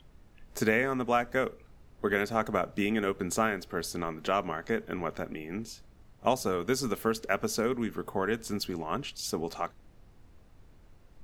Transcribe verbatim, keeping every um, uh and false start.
Today on The Black Goat, we're going to talk about being an open science person on the job market and what that means. Also, this is the first episode we've recorded since we launched, so we'll talk